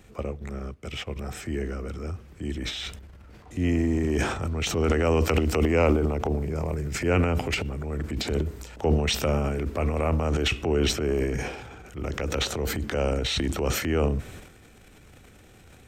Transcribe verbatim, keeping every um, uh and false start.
para una persona ciega, ¿verdad? Iris. Y a nuestro delegado territorial en la Comunidad Valenciana, José Manuel Pichel, cómo está el panorama después de la catastrófica situación